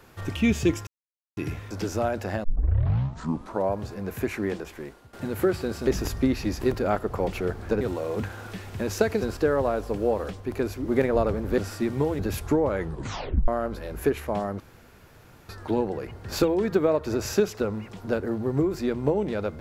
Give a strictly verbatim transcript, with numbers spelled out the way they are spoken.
The Q sixty is designed to handle problems in the fishery industry. In the first instance, place a species into aquaculture that is a load. And the second is sterilize the water, because we're getting a lot of invasive ammonia destroying farms and fish farms globally. So what we've developed is a system that removes the ammonia that